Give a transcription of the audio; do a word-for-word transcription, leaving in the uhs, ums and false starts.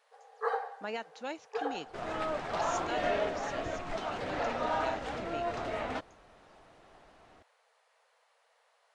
Mae adwaith cemegol wastad yn broses sy'n cyflwyno diwylliant cemegol.